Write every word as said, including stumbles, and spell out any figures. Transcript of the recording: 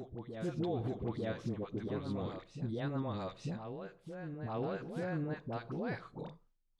Довго пояснювати я намагався, я намагався, але це не, але це не так легко.